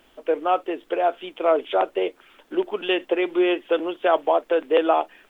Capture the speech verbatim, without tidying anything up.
atârnate spre a fi tranșate, lucrurile trebuie să nu se abată de la